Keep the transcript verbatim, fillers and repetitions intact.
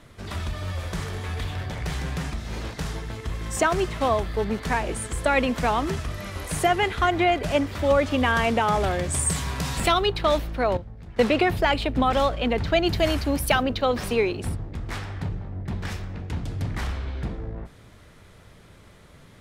Xiaomi twelve will be priced starting from seven hundred forty-nine dollars. Xiaomi twelve Pro, the bigger flagship model in the twenty twenty-two Xiaomi twelve series.